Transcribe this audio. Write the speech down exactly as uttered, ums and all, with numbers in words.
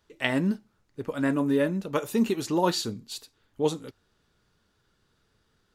N. They put an N on the end, but I think it was licensed. It wasn't.